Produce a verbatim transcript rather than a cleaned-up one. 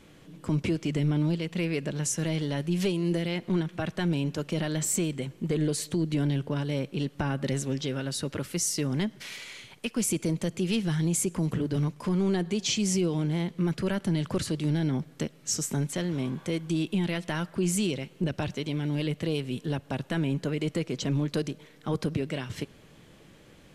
compiuti da Emanuele Trevi e dalla sorella, di vendere un appartamento che era la sede dello studio nel quale il padre svolgeva la sua professione, e questi tentativi vani si concludono con una decisione maturata nel corso di una notte, sostanzialmente, di in realtà acquisire da parte di Emanuele Trevi l'appartamento. Vedete che c'è molto di autobiografico.